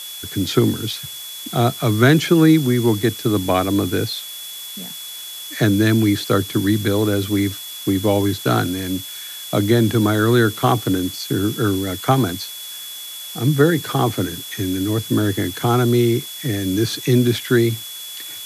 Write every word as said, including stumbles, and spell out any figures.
for consumers. Uh, eventually, we will get to the bottom of this. Yeah. And then we start to rebuild as we've we've always done. And again, to my earlier confidence or, or uh, comments, I'm very confident in the North American economy and this industry.